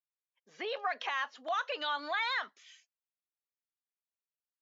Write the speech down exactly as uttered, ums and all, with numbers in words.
Zebra cats walking on lamps!